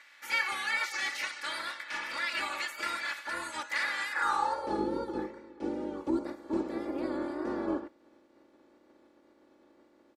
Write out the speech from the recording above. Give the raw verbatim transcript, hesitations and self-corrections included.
Всего лишь на чуток, мою весну на хутор. Хутор, хуторян.